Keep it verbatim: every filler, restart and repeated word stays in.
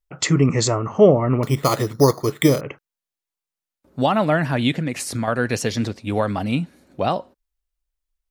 tooting his own horn when he thought his work was good. Want to learn how you can make smarter decisions with your money? Well,